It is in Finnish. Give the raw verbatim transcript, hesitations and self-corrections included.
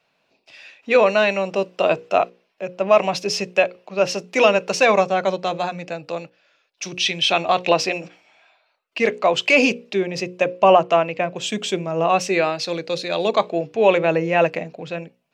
Joo, näin on totta, että, että varmasti sitten, kun tässä tilannetta seurataan ja katsotaan vähän, miten tuon Tjutshinshan atlasin kirkkaus kehittyy, niin sitten palataan ikään kuin syksymällä asiaan. Se oli tosiaan lokakuun puolivälin jälkeen, kun sen